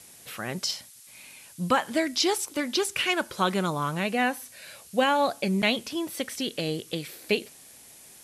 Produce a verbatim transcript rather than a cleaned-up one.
different, but they're just they're just kind of plugging along, I guess. Well, in nineteen sixty-eight, a faithful